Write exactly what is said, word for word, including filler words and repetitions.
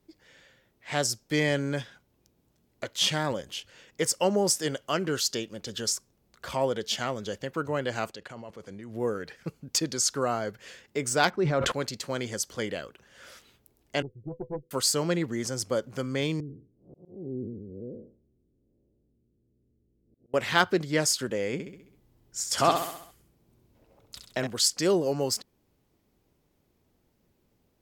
has been a challenge. It's almost an understatement to just call it a challenge. I think we're going to have to come up with a new word to describe exactly how twenty twenty has played out. And for so many reasons, but the main... What happened yesterday is tough. And we're still almost